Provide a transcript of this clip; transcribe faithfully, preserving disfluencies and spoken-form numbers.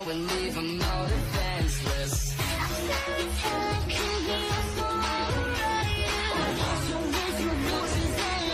We leave them all defenseless.